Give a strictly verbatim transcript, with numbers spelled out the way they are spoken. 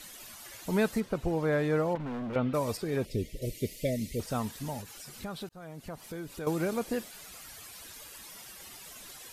Om jag tittar på vad jag gör av med under en dag så är det typ åttiofem procent mat. Kanske tar jag en kaffe ute och relativt